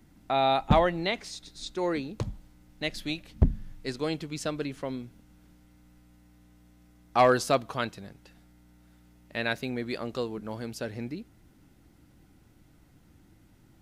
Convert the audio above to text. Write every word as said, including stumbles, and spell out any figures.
Uh, our next story next week is going to be somebody from our subcontinent. And I think maybe Uncle would know him, Sir Hindi.